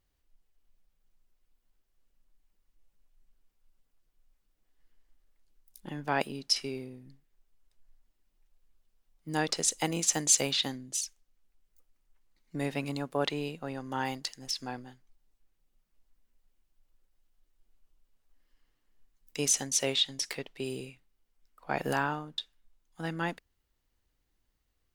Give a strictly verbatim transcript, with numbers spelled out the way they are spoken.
I invite you to notice any sensations moving in your body or your mind in this moment. These sensations could be quite loud, or they might